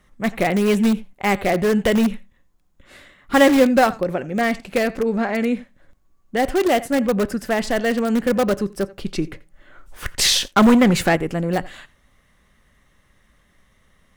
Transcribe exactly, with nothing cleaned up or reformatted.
Meg kell nézni, el kell dönteni. Ha nem jön be, akkor valami mást ki kell próbálni. De hát hogy lehetsz nagy babacuc vásárlásban, amikor babacucok kicsik? Amúgy nem is feltétlenül le.